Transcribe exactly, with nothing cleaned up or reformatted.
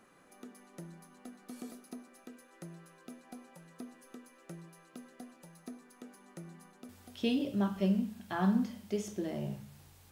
Key mapping and display.